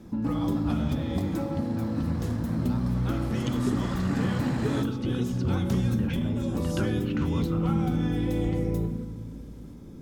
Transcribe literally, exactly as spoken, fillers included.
Das die Rechtsordnung der Schweiz das kann nicht vorsagen.